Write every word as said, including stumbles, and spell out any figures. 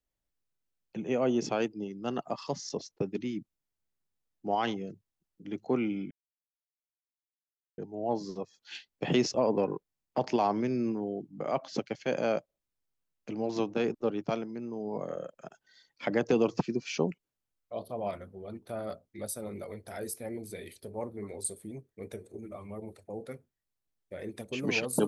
ال إيه آي يساعدني إن أنا أخصص تدريب معين لكل موظف، بحيث أقدر أطلع منه بأقصى كفاءة. الموظف ده يقدر يتعلم منه آه، حاجات تقدر تفيده في الشغل. اه طبعا. هو انت مثلا لو انت عايز تعمل زي اختبار للموظفين وانت بتقول الاعمار متفاوته، فانت كل مش مش موظف